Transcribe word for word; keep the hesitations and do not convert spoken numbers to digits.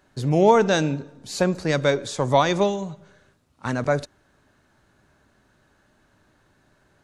is more than simply about survival and about